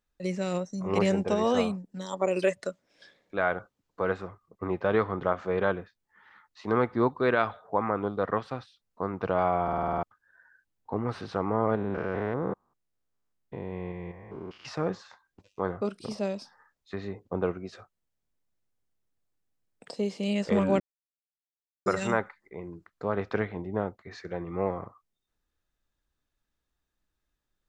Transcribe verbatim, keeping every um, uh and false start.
Centralizados, sí, muy querían todo y centralizado. nada para el resto. Claro, por eso, unitarios contra federales. Si no me equivoco, era Juan Manuel de Rosas contra, ¿cómo se llamaba el? Eh, ¿Urquiza, ¿sabes? Bueno, Turquía, no. ¿sabes? Sí, sí, contra Urquiza. Sí, sí, eso me El acuerdo. Ya. persona que- en toda la historia argentina que se le animó a,